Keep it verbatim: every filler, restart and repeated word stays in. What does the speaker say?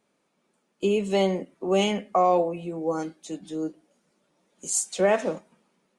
Even when all you want to do is travel?